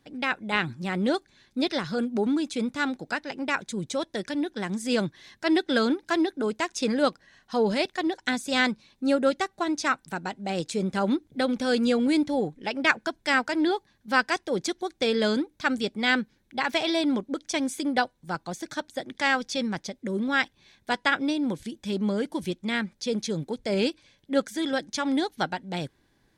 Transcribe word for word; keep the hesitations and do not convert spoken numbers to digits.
lãnh đạo Đảng, Nhà nước, nhất là hơn bốn mươi chuyến thăm của các lãnh đạo chủ chốt tới các nước láng giềng, các nước lớn, các nước đối tác chiến lược, hầu hết các nước a sê an, nhiều đối tác quan trọng và bạn bè truyền thống, đồng thời nhiều nguyên thủ, lãnh đạo cấp cao các nước và các tổ chức quốc tế lớn thăm Việt Nam đã vẽ lên một bức tranh sinh động và có sức hấp dẫn cao trên mặt trận đối ngoại và tạo nên một vị thế mới của Việt Nam trên trường quốc tế, được dư luận trong nước và bạn bè